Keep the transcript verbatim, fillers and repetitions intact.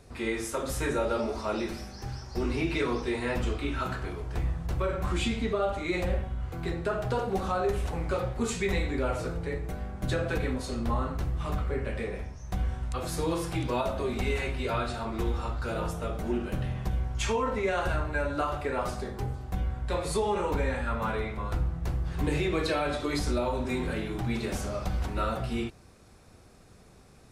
कि सबसे ज्यादा मुखालिफ उन्हीं के होते हैं जो कि हक पे होते हैं। पर खुशी की बात यह है कि तब तक मुखालिफ उनका कुछ भी नहीं बिगाड़ सकते जब तक ये मुसलमान हक पे डटे रहे। अफसोस की बात तो ये है कि आज हम लोग हक का रास्ता भूल बैठे हैं। छोड़ दिया है हमने अल्लाह के रास्ते को, कमजोर हो गए हैं हमारे ईमान। नहीं बचा आज कोई सलाहुद्दीन अय्यूबी जैसा, ना कि